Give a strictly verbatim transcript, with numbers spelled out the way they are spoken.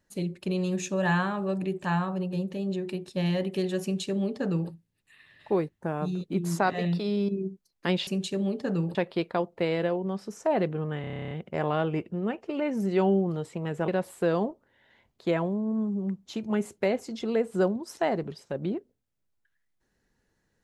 Se ele pequenininho chorava, gritava, ninguém entendia o que que era e que ele já sentia muita dor. Coitado. E E tu sabe é, que a sentia muita dor. enxaqueca altera o nosso cérebro, né? Ela le- não é que lesiona, assim, mas a alteração, que é um, um tipo, uma espécie de lesão no cérebro, sabia?